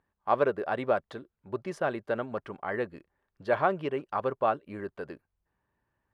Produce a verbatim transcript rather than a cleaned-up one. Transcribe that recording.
அவரது அறிவாற்றல், புத்திசாலித்தனம் மற்றும் அழகு ஜஹாங்கீரை அவர்பால் இழுத்தது.